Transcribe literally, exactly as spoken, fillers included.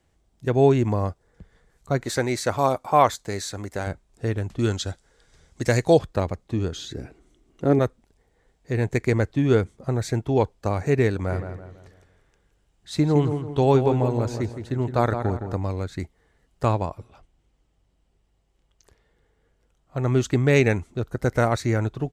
ja voimaa kaikissa niissä haasteissa, mitä heidän työnsä, mitä he kohtaavat työssään. Anna heidän tekemä työ, anna sen tuottaa hedelmää sinun toivomallasi, sinun tarkoittamallasi tavalla. Anna myöskin meidän, jotka tätä asiaa nyt